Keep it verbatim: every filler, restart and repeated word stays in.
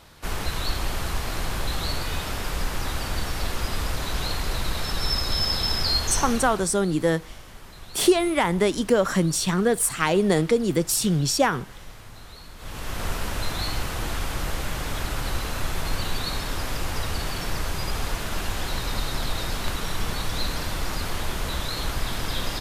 创造的时候，你的天然的一个很强的才能跟你的倾向，